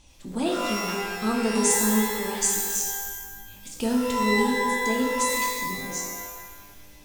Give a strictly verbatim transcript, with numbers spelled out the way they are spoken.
to wake you up under the sun of caresses. It's going to relieve the daily existence.